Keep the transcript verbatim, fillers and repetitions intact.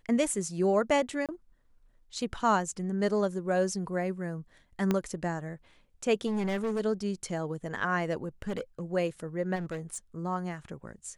And this is your bedroom?" She paused in the middle of the rose and gray room and looked about her, taking in every little detail with an eye that would put it away for remembrance long afterwards.